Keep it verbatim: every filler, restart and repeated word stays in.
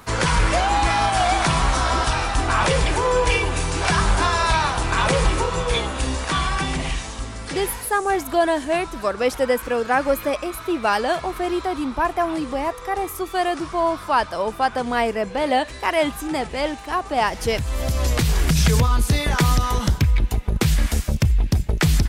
This Summer's Gonna Hurt vorbește despre o dragoste estivală oferită din partea unui băiat care suferă după o fată, o fată mai rebelă care îl ține pe el ca pe ace.